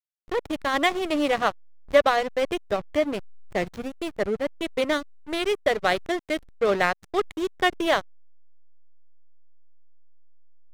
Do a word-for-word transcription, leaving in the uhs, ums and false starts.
तो ठिकाना ही नहीं रहा जब आयुर्वेदिक डॉक्टर ने सर्जरी की जरूरत के बिना मेरे सर्वाइकल डिस्क प्रोलैप्स को ठीक कर दिया।